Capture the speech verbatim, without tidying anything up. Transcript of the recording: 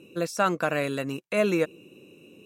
sankareilleni Elia